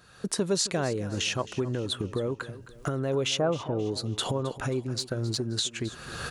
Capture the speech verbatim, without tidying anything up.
To Tverskaya, the shop windows were broken, and there were shell holes and torn-up paving stones in the street.